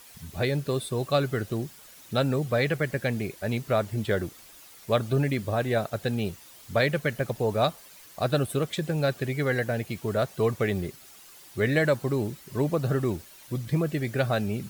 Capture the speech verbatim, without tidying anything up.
భయంతో శోకాలు పెడుతూ నన్ను బయట పెట్టకండి అని ప్రార్థించాడు. వర్ధునుడి భార్య అతన్ని బయట పెట్టకపోగా అతను సురక్షితంగా తిరిగి వెళ్ళటానికి కూడా తోడ్పడింది. వెళ్ళేటప్పుడు రూపధరుడు బుద్ధిమతి విగ్రహాన్ని